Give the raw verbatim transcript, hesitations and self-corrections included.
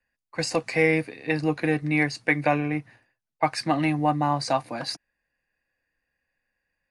Crystal Cave is located near Spring Valley, approximately one mile southwest.